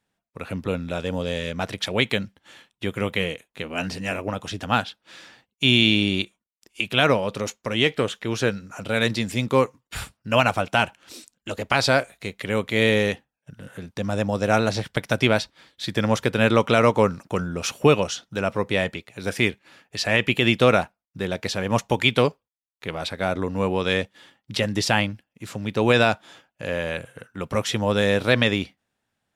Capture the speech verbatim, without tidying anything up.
por ejemplo, en la demo de Matrix Awaken, yo creo que, que va a enseñar alguna cosita más. Y, y claro, otros proyectos que usen Unreal Engine cinco pff, no van a faltar. Lo que pasa que creo que el tema de moderar las expectativas sí tenemos que tenerlo claro con, con los juegos de la propia Epic. Es decir, esa Epic editora de la que sabemos poquito, que va a sacar lo nuevo de Gen Design y Fumito Ueda, eh, lo próximo de Remedy